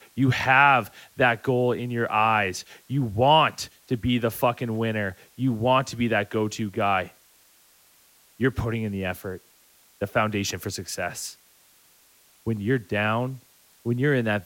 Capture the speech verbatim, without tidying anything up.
You have that goal in your eyes. You want to be the fucking winner. You want to be that go-to guy. You're putting in the effort, the foundation for success. When you're down, when you're in that